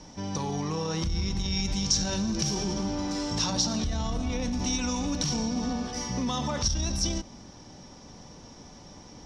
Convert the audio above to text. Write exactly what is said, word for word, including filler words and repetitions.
抖落一地的尘土，踏上遥远的路途，满怀痴情。